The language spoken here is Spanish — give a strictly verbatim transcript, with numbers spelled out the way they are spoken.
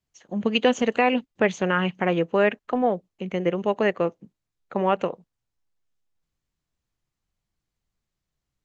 un poquito acerca de los personajes para yo poder como entender un poco de co- cómo va todo.